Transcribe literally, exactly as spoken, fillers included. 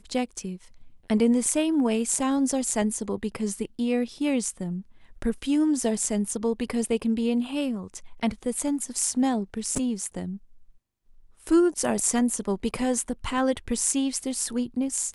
objective, and in the same way sounds are sensible because the ear hears them, perfumes are sensible because they can be inhaled, and the sense of smell perceives them. Foods are sensible because the palate perceives their sweetness,